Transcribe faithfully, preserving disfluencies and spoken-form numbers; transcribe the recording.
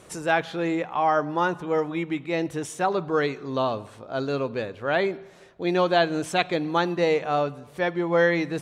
This is actually our month where we begin to celebrate love a little bit, right? We know that in the second Monday of February, this